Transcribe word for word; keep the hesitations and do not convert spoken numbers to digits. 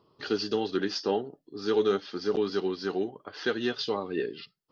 résidence de l'Estang, zéro neuf, zéro zéro zéro à Ferrières-sur-Ariège